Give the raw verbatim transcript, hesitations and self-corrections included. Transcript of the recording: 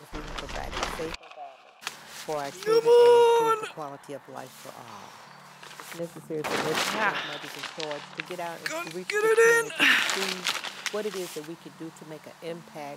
providing safe environment for our children and improve the quality of life for all. It's necessary for us ah. mothers in charge to get out and Come reach the community, see what it is that we can do to make an impact